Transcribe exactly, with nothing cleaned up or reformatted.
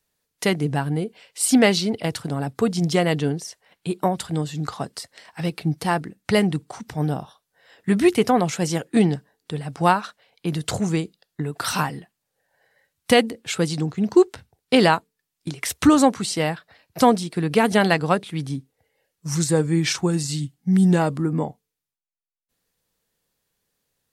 Ted et Barney s'imaginent être dans la peau d'Indiana Jones et entrent dans une grotte avec une table pleine de coupes en or. Le but étant d'en choisir une, de la boire et de trouver le Graal. Ted choisit donc une coupe et là, il explose en poussière, tandis que le gardien de la grotte lui dit « Vous avez choisi minablement ».